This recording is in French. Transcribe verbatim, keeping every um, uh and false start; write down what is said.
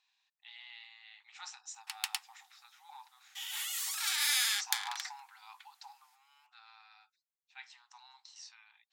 Et mais tu vois, ça, ça va, enfin, je trouve ça toujours un peu fou. Ça rassemble autant de monde, euh, tu vois, qu'il y a autant de monde qui se,